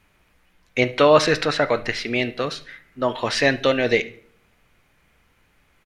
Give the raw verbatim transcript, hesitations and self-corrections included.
En todos estos acontecimientos, don José Antonio de